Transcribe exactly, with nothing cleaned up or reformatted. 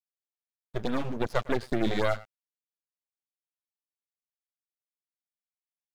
que tenga esa flexibilidad.